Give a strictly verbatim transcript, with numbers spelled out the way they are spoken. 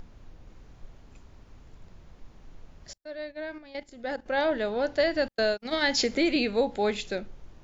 сорок грамм я тебя отправлю вот этот ну а четыре его почту